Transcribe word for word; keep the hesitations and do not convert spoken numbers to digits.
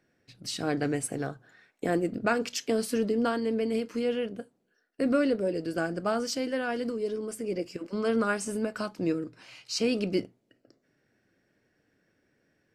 dışarıda mesela. Yani ben küçükken sürdüğümde annem beni hep uyarırdı. Ve böyle böyle düzeldi. Bazı şeyler ailede uyarılması gerekiyor. Bunları narsizme katmıyorum. Şey gibi